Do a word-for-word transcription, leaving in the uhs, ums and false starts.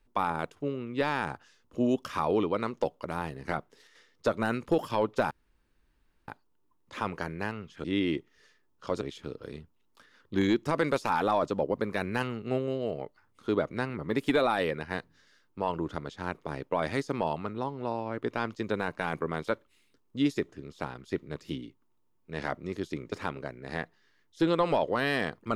ป่าทุ่งหญ้าภูเขาหรือว่าน้ำตกก็ได้นะครับจากนั้นพวกเขาจะทำการนั่งเฉยที่เขาจะเฉยหรือถ้าเป็นภาษาเราอาจจะบอกว่าเป็นการนั่งโง่ๆคือแบบนั่งแบบไม่ได้คิดอะไรนะฮะมองดูธรรมชาติไปปล่อยให้สมองมันล่องลอยไปตามจินตนาการประมาณสัก ยี่สิบถึงสามสิบ นาทีนะครับนี่คือสิ่งที่ทำกันนะฮะซึ่งก็ต้องบอกว่ามัน